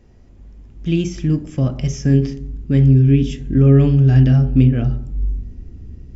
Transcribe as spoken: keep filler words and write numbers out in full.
Please Look For Essence when YOU REACH Lorong Lada Merah